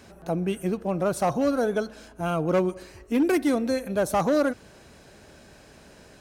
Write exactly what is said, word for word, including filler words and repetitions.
தம்பி இது போன்ற சகோதரர்கள் உறவு. இன்றைக்கு வந்து இந்த சகோதரர்